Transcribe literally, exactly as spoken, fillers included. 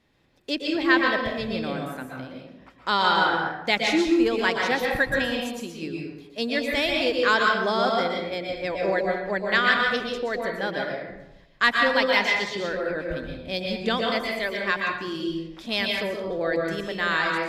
If you have an opinion on something uh, that you feel like just pertains to you, and you're saying it out of love and, and or or non-hate towards another, I feel like that's just your, your opinion, and you don't necessarily have to be canceled or demonized